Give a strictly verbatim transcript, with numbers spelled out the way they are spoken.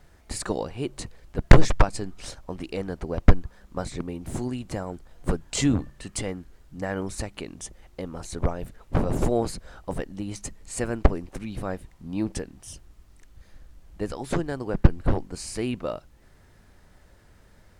To score a hit, the push button on the end of the weapon must remain fully down for two to ten nanoseconds and must arrive with a force of at least seven point three five newtons. There's also another weapon called the Saber.